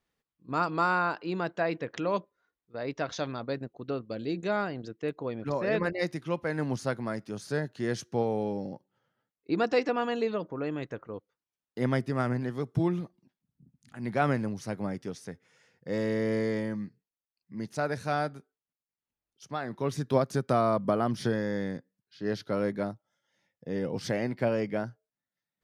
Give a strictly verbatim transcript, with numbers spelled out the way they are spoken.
מה, מה, אם אתה היית קלופ, והיית עכשיו מאבד נקודות בליגה, אם זה טקו או אם הפסד? לא, אם אני הייתי קלופ, אין לי מושג מה הייתי עושה, כי יש פה... אם אתה היית מאמן ליברפול, לא אם היית קלופ. אם הייתי מאמן ליברפול, אני גם אין לי מושג מה הייתי עושה. מצד אחד, שמע, עם כל סיטואציית הבלם ש... שיש כרגע, או שאין כרגע,